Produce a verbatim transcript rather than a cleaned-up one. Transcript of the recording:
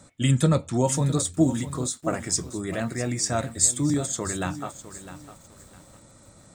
Linton obtuvo fondos públicos para que se pudieran realizar estudios sobre la